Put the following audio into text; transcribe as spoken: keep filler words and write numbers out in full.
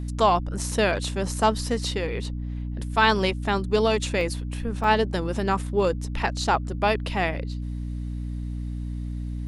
stop and search for a substitute, and finally found willow trees which provided them with enough wood to patch up the boat carriage.